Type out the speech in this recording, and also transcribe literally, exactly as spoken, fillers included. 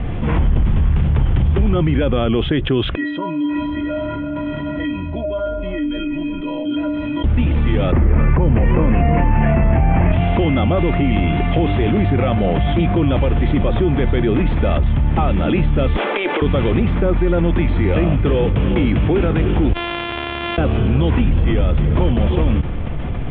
Una mirada a los hechos que son noticia en Cuba y en el mundo. Las noticias como son. Con Amado Gil, José Luis Ramos y con la participación de periodistas, analistas y protagonistas de la noticia, dentro y fuera de Cuba. Las noticias como son.